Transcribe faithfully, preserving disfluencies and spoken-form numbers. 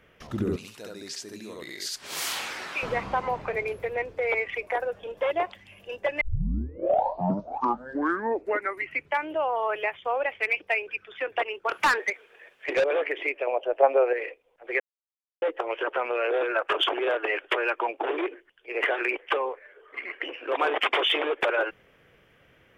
Crónica de Exteriores. Sí, ya estamos con el intendente Ricardo Quintela. Intendente... Bueno, visitando las obras en esta institución tan importante. Sí, la verdad que sí, estamos tratando de... Estamos tratando de ver la posibilidad de poderla concluir y dejar listo lo más listo posible para el